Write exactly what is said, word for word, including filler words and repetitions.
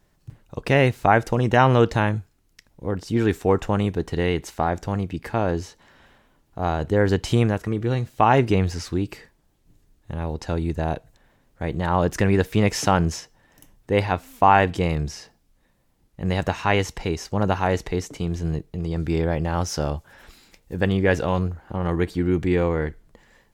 Okay, five twenty download time. Or it's usually four twenty, but today it's five twenty because uh, there's a team that's going to be playing five games this week. And I will tell you that right now. It's going to be the Phoenix Suns. They have five games. And they have the highest pace, one of the highest paced teams in the in the N B A right now. So if any of you guys own, I don't know, Ricky Rubio or